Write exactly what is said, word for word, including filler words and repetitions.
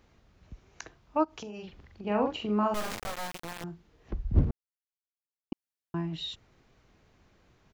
Окей, я очень мало разговариваю, знаешь.